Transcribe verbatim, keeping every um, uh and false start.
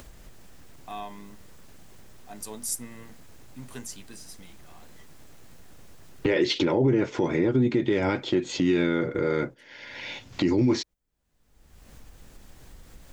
Ähm, ansonsten, im Prinzip ist es mir egal. Ja, ich glaube, der vorherige, der hat jetzt hier äh, die Homos